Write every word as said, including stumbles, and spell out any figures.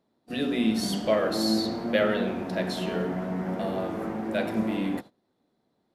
really sparse, barren texture uh, that can be